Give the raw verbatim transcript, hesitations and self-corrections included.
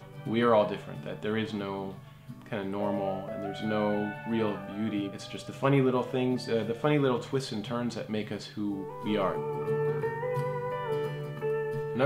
We are all different, that there is no kind of normal and there's no real beauty. It's just the funny little things, uh, the funny little twists and turns that make us who we are.